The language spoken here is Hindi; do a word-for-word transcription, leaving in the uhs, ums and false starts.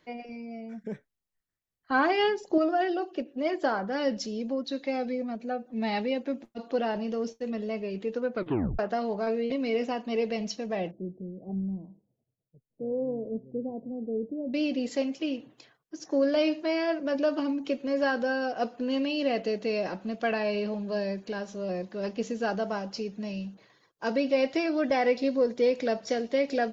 ए, हाँ यार, स्कूल वाले लोग कितने ज्यादा अजीब हो चुके हैं अभी। मतलब मैं भी अभी बहुत पुरानी दोस्त से मिलने गई थी, तुम्हें प- पता होगा भी, मेरे साथ मेरे बेंच पे बैठती थी अन्नू। तो उसके साथ मैं गई थी अभी रिसेंटली। स्कूल लाइफ में यार, मतलब हम कितने ज्यादा अपने में ही रहते थे, अपने पढ़ाई, होमवर्क, क्लास वर्क, किसी से ज्यादा बातचीत नहीं। अभी गए थे, वो डायरेक्टली बोलते हैं क्लब चलते हैं, क्लब